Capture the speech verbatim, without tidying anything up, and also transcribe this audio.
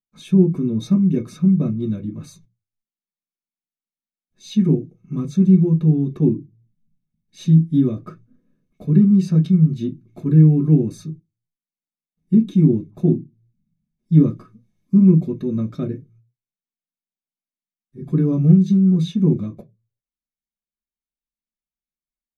小句のさんびゃくさんばんになります。白祭りごとを問う。詩曰く、これに先んじ、これを労す。駅を乞う。曰く、生むことなかれ。これは門人の白が